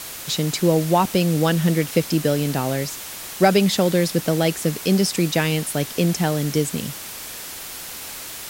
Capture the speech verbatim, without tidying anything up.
to a whopping one hundred fifty billion dollars, rubbing shoulders with the likes of industry giants like Intel and Disney.